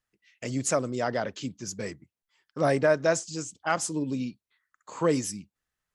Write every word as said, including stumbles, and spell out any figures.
and you telling me I got to keep this baby. Like that, that's just absolutely crazy